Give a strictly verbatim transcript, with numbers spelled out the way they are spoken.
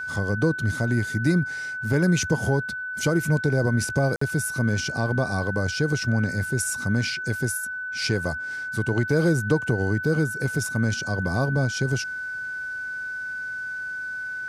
חרדות, תמיכה ליחידים ולמשפחות. אפשר לפנות אליה במספר אפס חמש ארבע ארבע שבע שמונה אפס חמש אפס שבע. זאת אורית ארז, דוקטור אורית ארז, אפס חמש ארבע ארבע שבע שמונה